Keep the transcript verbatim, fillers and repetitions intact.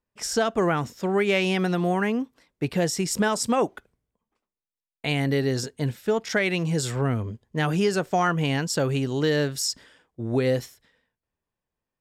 wakes up around three a.m. in the morning because he smells smoke. And it is infiltrating his room. Now, he is a farmhand, so he lives with